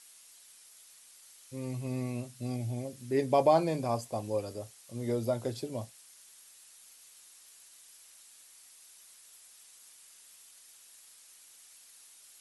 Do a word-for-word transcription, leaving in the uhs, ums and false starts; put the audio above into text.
Hı hı, hı hı. Benim babaannen de hastam bu arada. Onu gözden kaçırma.